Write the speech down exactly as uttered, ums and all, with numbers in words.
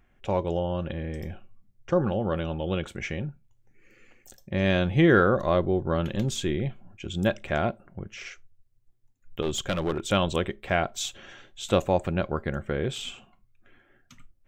toggle on a terminal running on the Linux machine. And here I will run N C, which is netcat, which does kind of what it sounds like. It cats stuff off a network interface.